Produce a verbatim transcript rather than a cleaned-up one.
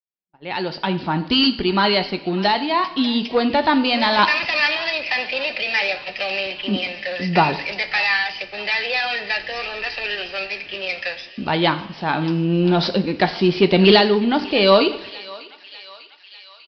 ¿Vale? A, los, a infantil, primaria, secundaria y cuenta también a la... Estamos hablando de infantil y primaria, cuatro mil quinientos. Vale. Para secundaria el dato ronda sobre los dos mil quinientos. Vaya, o sea, unos casi siete mil alumnos que hoy